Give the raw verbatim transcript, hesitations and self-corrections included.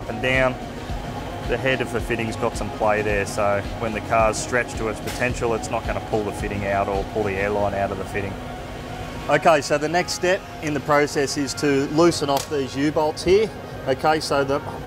Up and down. The head of the fitting's got some play there, so when the car's stretched to its potential, it's not going to pull the fitting out or pull the airline out of the fitting. Okay, so the next step in the process is to loosen off these U-bolts here. Okay, so the